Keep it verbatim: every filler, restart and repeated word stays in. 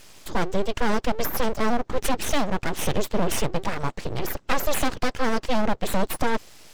ფონდები ქალაქების ცენტრალურ ქუჩებში ევროკავშირის დროშები გამოფინეს. ასე სახდა ქალაქი ევროპის